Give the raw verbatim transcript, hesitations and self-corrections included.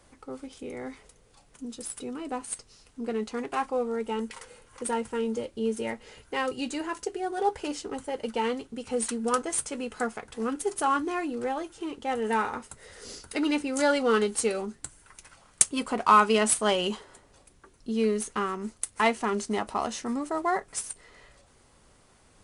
back over here and just do my best. I'm going to turn it back over again because I find it easier. Now you do have to be a little patient with it again because you want this to be perfect. Once it's on there, you really can't get it off. I mean, if you really wanted to, you could obviously use, um, I found nail polish remover works.